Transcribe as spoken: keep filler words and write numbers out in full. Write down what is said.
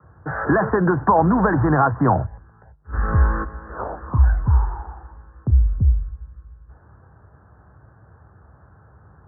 La chaîne de sport nouvelle génération.